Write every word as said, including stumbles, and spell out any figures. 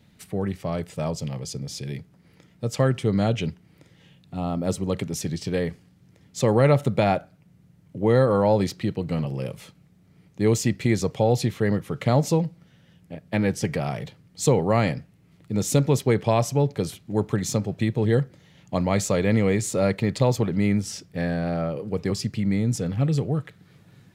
forty-five thousand of us in the city. That's hard to imagine um, as we look at the city today. So right off the bat, where are all these people going to live? The O C P is a policy framework for council, and it's a guide. So Ryan, in the simplest way possible, because we're pretty simple people here, on my side anyways, uh, can you tell us what it means, uh, what the O C P means, and how does it work?